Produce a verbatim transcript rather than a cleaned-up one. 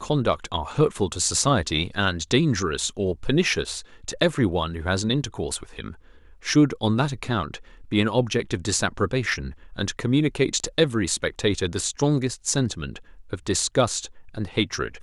conduct are hurtful to society and dangerous or pernicious to everyone who has an intercourse with him, should on that account be an object of disapprobation and communicate to every spectator the strongest sentiment of disgust and hatred.